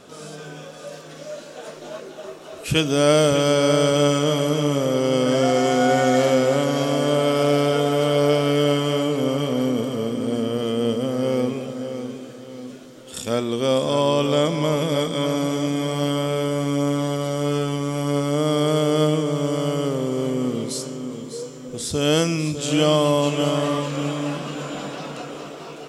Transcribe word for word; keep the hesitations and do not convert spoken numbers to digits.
كذا خلق عالم است حسین جانم